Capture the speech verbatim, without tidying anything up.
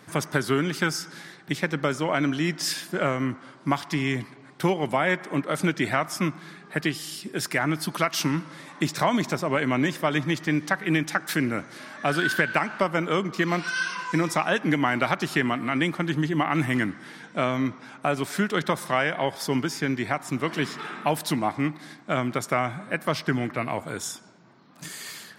Was Persönliches. Ich hätte bei so einem Lied, ähm, macht die Tore weit und öffnet die Herzen, hätte ich es gerne zu klatschen. Ich traue mich das aber immer nicht, weil ich nicht den Takt in den Takt finde. Also ich wäre dankbar, wenn irgendjemand, in unserer alten Gemeinde hatte ich jemanden, an den konnte ich mich immer anhängen. Ähm, also fühlt euch doch frei, auch so ein bisschen die Herzen wirklich aufzumachen, ähm, dass da etwas Stimmung dann auch ist.